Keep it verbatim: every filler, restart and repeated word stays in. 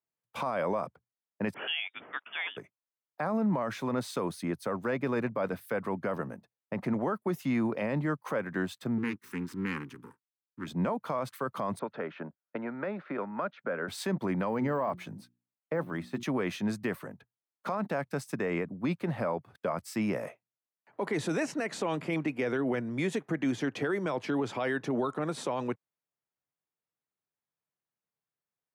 pile up, and it's Allen Marshall and Associates are regulated by the federal government and can work with you and your creditors to make things manageable. There's no cost for a consultation, and you may feel much better simply knowing your options. Every situation is different. Contact us today at we can help dot c a. Okay, so this next song came together when music producer Terry Melcher was hired to work on a song with